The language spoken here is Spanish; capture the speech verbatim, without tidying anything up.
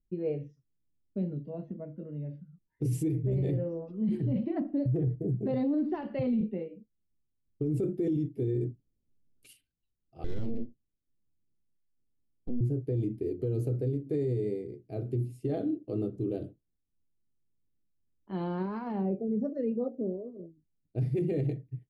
universo. Pues no, todo hace parte del universo, ¿no? Sí. Pero, pero es un satélite. Un satélite. A ver, un satélite, pero satélite artificial o natural. Ah, con eso te digo todo.